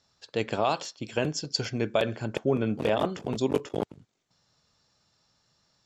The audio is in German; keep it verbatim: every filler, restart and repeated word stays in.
Der Grat die Grenze zwischen den beiden Kantonen Bern und Solothurn.